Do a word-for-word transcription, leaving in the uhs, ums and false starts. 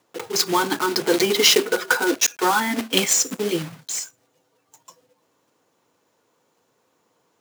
was won under the leadership of coach Brian S. Williams.